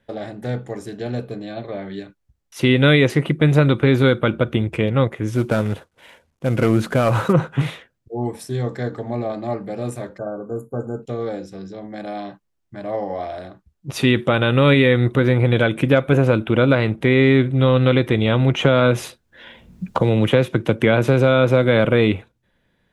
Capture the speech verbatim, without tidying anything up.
A la gente de por sí ya le tenía rabia. Sí, no, y es que aquí pensando, pues eso de Palpatine, que no, que es eso tan, tan rebuscado. Uf, sí, ok, ¿cómo lo van a volver a sacar después de todo eso? Eso mera, mera bobada. Sí, pana, no, y em, pues en general que ya pues a esas alturas la gente no, no le tenía muchas, como muchas expectativas a esa saga de Rey.